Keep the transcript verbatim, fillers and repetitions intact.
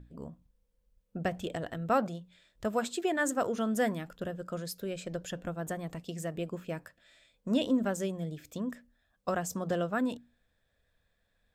B T L M Body to właściwie nazwa urządzenia, które wykorzystuje się do przeprowadzania takich zabiegów jak nieinwazyjny lifting oraz modelowanie